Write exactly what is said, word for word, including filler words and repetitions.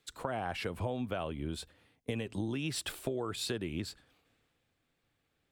crash of home values in at least four cities.